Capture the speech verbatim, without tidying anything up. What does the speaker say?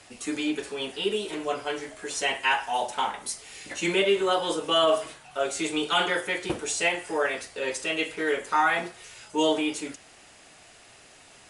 to be between eighty and one hundred percent at all times. Humidity levels above, uh, excuse me, under fifty percent for an ex extended period of time will lead to